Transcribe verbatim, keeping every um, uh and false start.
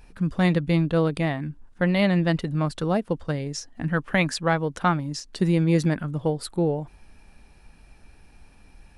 complained of being dull again, for Nan invented the most delightful plays, and her pranks rivaled Tommy's, to the amusement of the whole school.